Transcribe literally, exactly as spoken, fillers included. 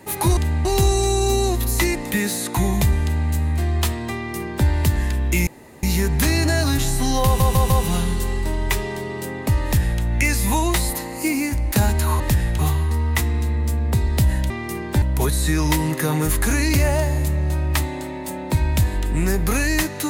в купці піску, і єдине лиш слово із вуст її татко поцілунками вкриє небриту